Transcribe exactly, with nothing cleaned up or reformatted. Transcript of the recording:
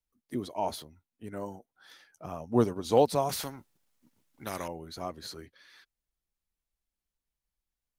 it was awesome. You know, uh, were the results awesome? Not always, obviously.